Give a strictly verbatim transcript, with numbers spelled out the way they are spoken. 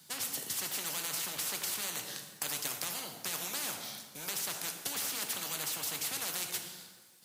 C'est une relation sexuelle avec un parent, père ou mère, mais ça peut aussi être une relation sexuelle avec